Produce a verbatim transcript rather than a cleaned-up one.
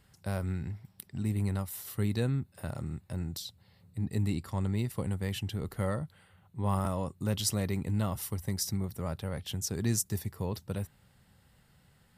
um, leaving enough freedom um, and in, in the economy for innovation to occur, while legislating enough for things to move the right direction. So it is difficult, but I